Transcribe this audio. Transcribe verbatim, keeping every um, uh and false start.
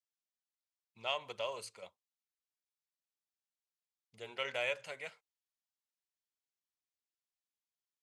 नाम बताओ उसका। जनरल डायर था क्या?